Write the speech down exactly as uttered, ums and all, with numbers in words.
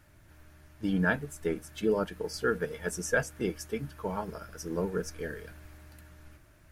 The United States Geological Survey has assessed the extinct koala as a low-risk area.